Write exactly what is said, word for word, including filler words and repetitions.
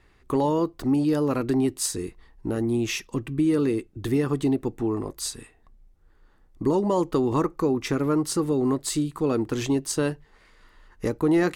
Claude míjel radnici, na níž odbíjely dvě hodiny po půlnoci. Bloumal tou horkou červencovou nocí kolem tržnice jako nějaký